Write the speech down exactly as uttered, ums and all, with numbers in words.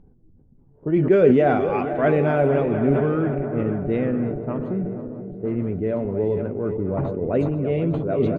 Pretty good, yeah. Uh, Friday night I went out with Newberg and Dan Thompson, Stadium and Gale on the Roll Up Network. We watched the Lightning game, so that was a